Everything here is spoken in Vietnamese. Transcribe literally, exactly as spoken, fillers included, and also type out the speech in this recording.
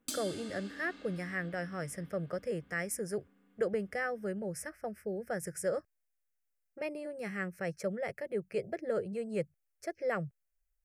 Cầu in ấn khác của nhà hàng đòi hỏi sản phẩm có thể tái sử dụng, độ bền cao với màu sắc phong phú và rực rỡ. Menu nhà hàng phải chống lại các điều kiện bất lợi như nhiệt, chất lỏng,